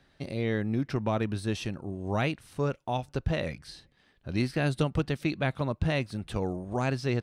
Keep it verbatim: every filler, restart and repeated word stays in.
Air neutral body position, right foot off the pegs. Now these guys don't put their feet back on the pegs until right as they hit